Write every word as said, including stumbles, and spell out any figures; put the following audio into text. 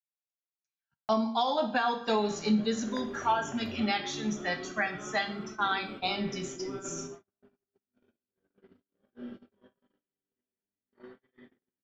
Um, all about those invisible cosmic connections that transcend time and distance.